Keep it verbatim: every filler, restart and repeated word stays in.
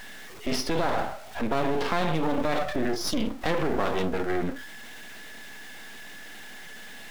He stood up, and by the time he went back to his seat, everybody in the room